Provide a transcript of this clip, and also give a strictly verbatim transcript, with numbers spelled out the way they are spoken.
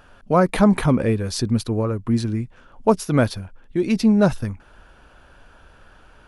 "Why, come, come, Ada," said Mister Waller breezily. "What's the matter? You're eating nothing."